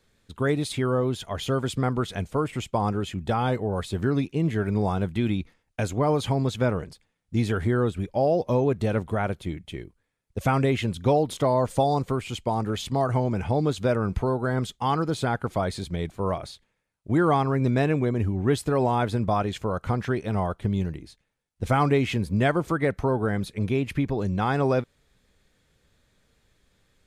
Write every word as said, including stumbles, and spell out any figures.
greatest heroes are service members and first responders who die or are severely injured in the line of duty, as well as homeless veterans. These are heroes we all owe a debt of gratitude to. The Foundation's Gold Star, Fallen First Responders, Smart Home, and Homeless Veteran programs honor the sacrifices made for us. We're honoring the men and women who risk their lives and bodies for our country and our communities. The Foundation's Never Forget programs engage people in nine eleven